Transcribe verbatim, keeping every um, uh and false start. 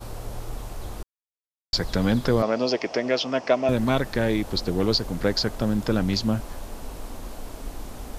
Exactamente, a menos de que tengas una cama de marca y pues te vuelvas a comprar exactamente la misma.